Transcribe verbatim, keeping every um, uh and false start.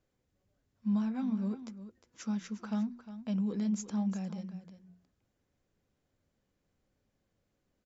Marang Road, Choa Chu Kang, and Woodlands Town Garden.